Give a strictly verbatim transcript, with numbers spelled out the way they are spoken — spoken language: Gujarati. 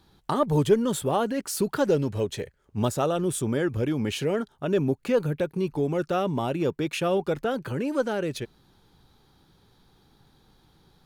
આ ભોજનનો સ્વાદ એક સુખદ અનુભવ છે. મસાલાનું સુમેળભર્યું મિશ્રણ અને મુખ્ય ઘટકની કોમળતા મારી અપેક્ષાઓ કરતાં ઘણી વધારે છે.